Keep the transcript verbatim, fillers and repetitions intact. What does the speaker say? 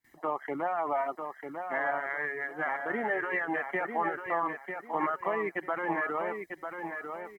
داخله و داخله رهبری نیروی امنیتی افغانستان کمک‌هایی که برای نیروهای که برای نیروهای